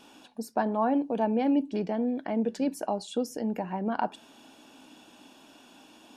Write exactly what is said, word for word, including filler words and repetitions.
muss bei neun oder mehr Mitgliedern ein Betriebsausschuss in geheimer Abstimmung